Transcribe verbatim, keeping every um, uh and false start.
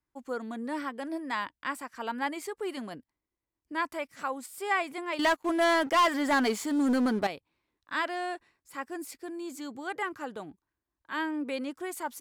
खाबुफोर मोन्नो हागोन होन्ना आसा खालामनानैसो फैदोंमोन, नाथाय खावसे आइजें आइलाखौनो गाज्रि जानायसो नुनो मोनबाय आरो साखोन सिखोननि जोबोद आंखाल दं। आं बेनिख्रुइ साबसिन